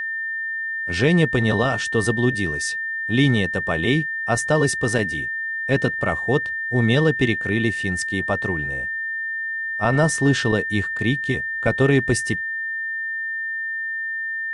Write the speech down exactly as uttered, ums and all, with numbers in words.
Женя поняла, что заблудилась. Линия тополей осталась позади. Этот проход умело перекрыли финские патрульные. Она слышала их крики, которые постепенно